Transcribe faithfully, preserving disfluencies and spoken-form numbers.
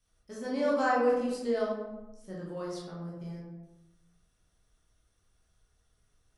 "Is the Nilghai with you still?" said a voice from within.